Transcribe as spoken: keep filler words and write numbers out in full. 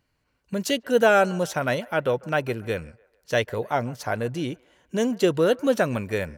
मोनसे गोदान मोसानाय आदब नागिरगोन जायखौ आं सानो दि नों जोबोद मोजां मोनगोन।